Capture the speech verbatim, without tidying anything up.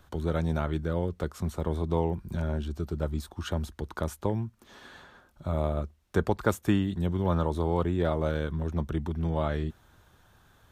pozeranie na video, tak som sa rozhodol, že to teda vyskúšam s podcastom. Tie podcasty nebudú len rozhovory, ale možno pribudnú aj